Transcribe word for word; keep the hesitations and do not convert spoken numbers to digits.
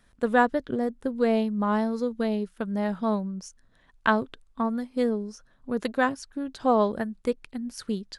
The rabbit led the way miles away from their homes, out on the hills where the grass grew tall and thick and sweet.